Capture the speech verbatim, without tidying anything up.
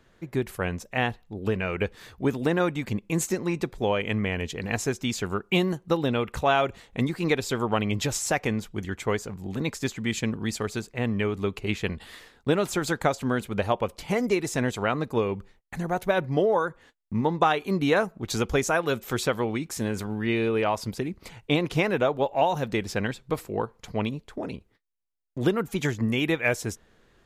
Good friends at Linode. With Linode, you can instantly deploy and manage an S S D server in the Linode cloud, and you can get a server running in just seconds with your choice of Linux distribution, resources, and node location. Linode serves their customers with the help of ten data centers around the globe, and they're about to add more. Mumbai, India, which is a place I lived for several weeks and is a really awesome city, and Canada will all have data centers before twenty twenty. Linode features native S S D